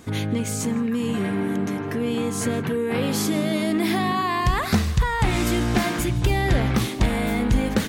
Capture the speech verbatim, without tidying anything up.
Next to me, one degree of separation. Hide your back together, and if